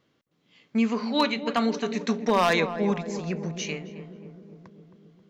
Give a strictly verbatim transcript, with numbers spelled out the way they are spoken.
Не выходит, потому что ты тупая курица ебучая.